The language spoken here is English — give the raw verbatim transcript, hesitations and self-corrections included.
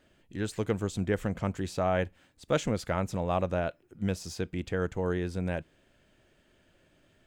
You're just looking for some different countryside, especially in Wisconsin. A lot of that Mississippi territory is in that